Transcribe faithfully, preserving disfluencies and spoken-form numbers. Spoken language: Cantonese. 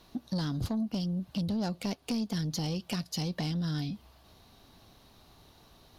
南豐徑見到有雞雞蛋仔格仔餅賣。